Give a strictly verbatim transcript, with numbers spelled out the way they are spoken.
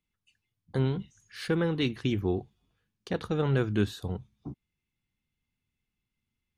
un chemin des Griveaux, quatre-vingt-neuf, deux cents,